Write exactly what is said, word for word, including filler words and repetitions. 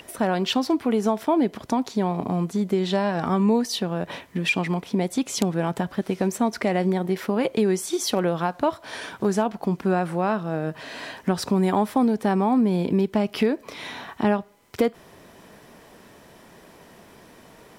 Alors une chanson pour les enfants, mais pourtant qui en, en dit déjà un mot sur le changement climatique, si on veut l'interpréter comme ça, en tout cas l'avenir des forêts, et aussi sur le rapport aux arbres qu'on peut avoir euh, lorsqu'on est enfant notamment, mais, mais pas que. Alors peut-être